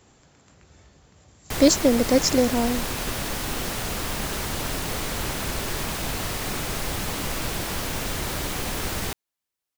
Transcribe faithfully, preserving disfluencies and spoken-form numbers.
песня обитатели рая.